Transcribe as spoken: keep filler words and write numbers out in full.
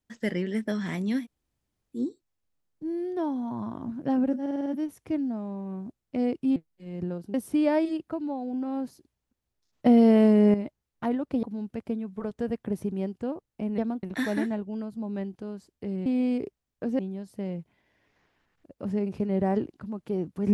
terribles dos años, ¿sí? No, la verdad es que no. Eh, y eh, los sí hay como unos, eh, hay lo que llaman como un pequeño brote de crecimiento, en, llaman el cual en Ajá, algunos momentos, eh, sí, o sea, niños se, o sea, en general, como que pues